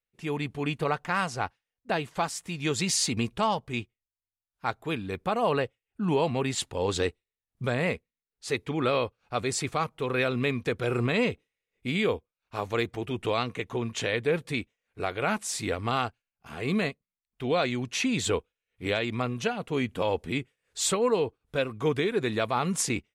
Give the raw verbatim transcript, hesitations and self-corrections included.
Ti ho ripulito la casa dai fastidiosissimi topi. A quelle parole l'uomo rispose: beh, se tu lo avessi fatto realmente per me, io avrei potuto anche concederti la grazia, ma, ahimè, tu hai ucciso e hai mangiato i topi solo per godere degli avanzi